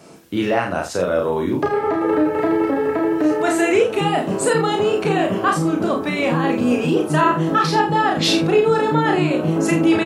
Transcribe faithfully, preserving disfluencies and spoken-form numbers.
Ileana Sărăroiu. Păsărică, sărmănică, ascult-o pe Arghirița, așadar și prin urmare sentiment